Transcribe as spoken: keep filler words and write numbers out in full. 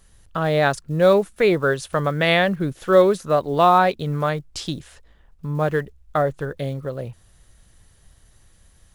I ask no favors from a man who throws that lie in my teeth," muttered Arthur angrily.